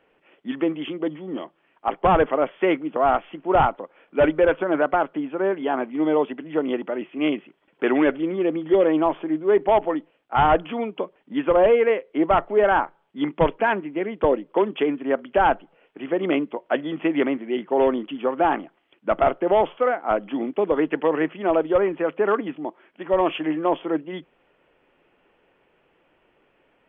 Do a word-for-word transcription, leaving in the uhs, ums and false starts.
Il venticinque giugno, al quale farà seguito, ha assicurato la liberazione da parte israeliana di numerosi prigionieri palestinesi. Per un avvenire migliore ai nostri due popoli, ha aggiunto, Israele evacuerà importanti territori con centri abitati, riferimento agli insediamenti dei coloni in Cisgiordania. Da parte vostra, ha aggiunto, dovete porre fine alla violenza e al terrorismo, riconoscere il nostro diritto